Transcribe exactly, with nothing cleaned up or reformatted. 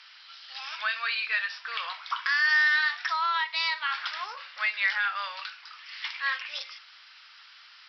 Yeah. When will you go to school? Uh, quarter of school. When you're how old? Uh, three.